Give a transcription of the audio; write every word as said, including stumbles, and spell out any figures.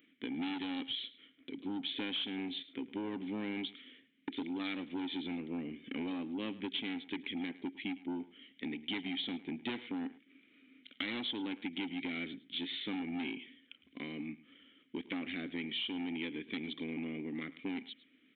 the meetups, the group sessions, the boardrooms. It's a lot of voices in the room. And while I love the chance to connect with people and to give you something different, I also like to give you guys just some of me um, without having so many other things going on where my points